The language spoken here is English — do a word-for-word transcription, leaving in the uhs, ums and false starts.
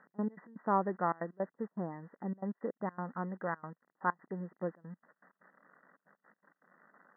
Anderson saw the guard lift his hands and then sit down on the ground, clasping his bosom.